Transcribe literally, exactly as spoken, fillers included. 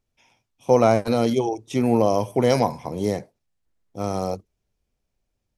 后来呢又进入了互联网行业，呃，